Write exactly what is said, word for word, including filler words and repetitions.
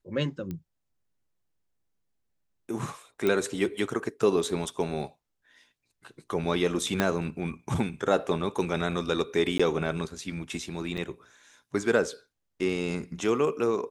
Coméntame. Uf, claro, es que yo, yo creo que todos hemos como, como ahí alucinado un, un- un rato, ¿no? Con ganarnos la lotería o ganarnos así muchísimo dinero. Pues verás, eh, yo lo, lo,